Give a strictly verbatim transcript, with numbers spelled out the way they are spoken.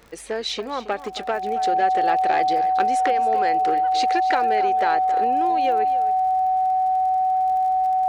Să și nu am participat niciodată la trageri. Am zis că e momentul și cred că am meritat. Nu e